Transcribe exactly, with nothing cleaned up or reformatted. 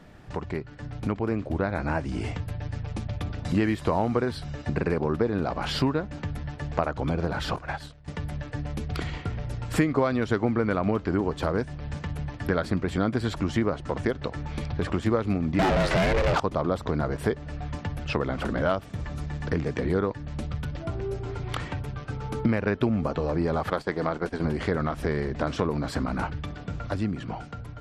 porque no pueden curar a nadie. Y he visto a hombres revolver en la basura para comer de las sobras. Cinco años se cumplen de la muerte de Hugo Chávez, de las impresionantes exclusivas, por cierto, exclusivas mundiales de J. Blasco en A B C, sobre la enfermedad, el deterioro. Me retumba todavía la frase que más veces me dijeron hace tan solo una semana, allí mismo,